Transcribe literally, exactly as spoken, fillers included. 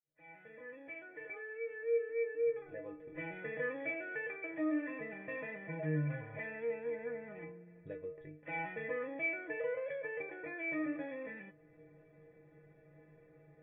level two, level three,